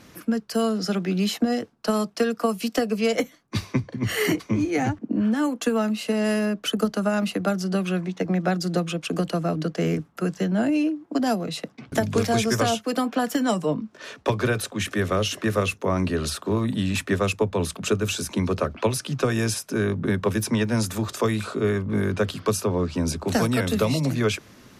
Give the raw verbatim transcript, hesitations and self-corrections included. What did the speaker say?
My to zrobiliśmy, to tylko Witek wie. I ja nauczyłam się, przygotowałam się bardzo dobrze. Witek mnie bardzo dobrze przygotował do tej płyty, no i udało się. Ta płyta została płytą platynową. Po grecku śpiewasz, śpiewasz po angielsku i śpiewasz po polsku przede wszystkim, bo tak, polski to jest powiedzmy jeden z dwóch twoich takich podstawowych języków, tak, bo nie wiem, w domu mówiłaś